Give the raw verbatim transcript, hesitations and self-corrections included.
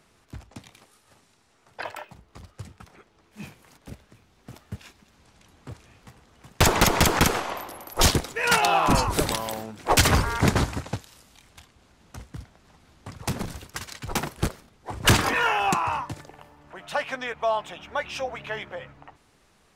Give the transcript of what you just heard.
Taken the advantage. Make sure we keep it.